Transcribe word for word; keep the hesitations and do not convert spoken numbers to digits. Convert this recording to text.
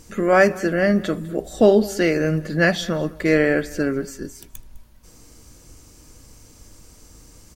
It provides a range of wholesale and international carrier services.